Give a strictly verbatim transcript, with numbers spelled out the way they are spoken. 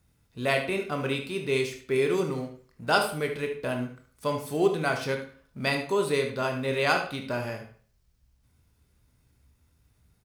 Latin ਅਮਰੀਕੀ ਦੇਸ਼ Peru ਨੂੰ ਦਸ ਮੀਟ੍ਰਿਕ ਟਨ ਫਫੂੰਦ ਨਾਸ਼ਕ ਮੈਂਕੋਜ਼ੇਬ ਦਾ ਨਿਰਯਾਤ ਕੀਤਾ ਹੈ।